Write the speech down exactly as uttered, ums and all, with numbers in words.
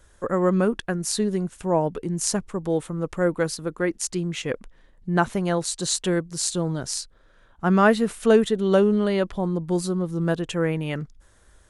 a remote and soothing throb inseparable from the progress of a great steamship. Nothing else disturbed the stillness. I might have floated lonely upon the bosom of the Mediterranean.